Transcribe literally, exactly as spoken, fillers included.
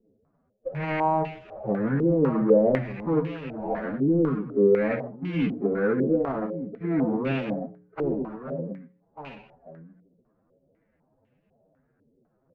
他曾任原四海内阁议国院顾问，后任大臣。